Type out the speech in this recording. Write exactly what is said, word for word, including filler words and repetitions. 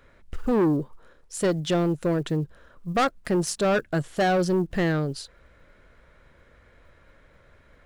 "Pooh!" said John Thornton. "Buck can start a thousand pounds."